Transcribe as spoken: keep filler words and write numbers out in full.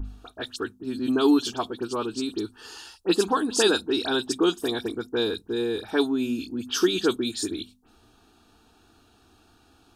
expert who, who knows the topic as well as you do. It's important to say that, the, and it's a good thing, I think, that the, the how we, we treat obesity